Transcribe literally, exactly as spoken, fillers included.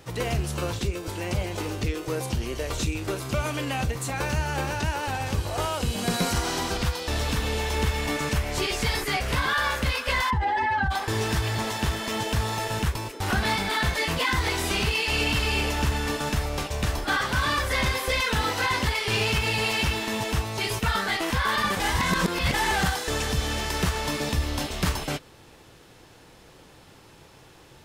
Dance floor she was landing, it was clear that she was from another time. Oh no, she's just a cosmic girl from another galaxy. My heart's at zero gravity. She's from a cosmic girl.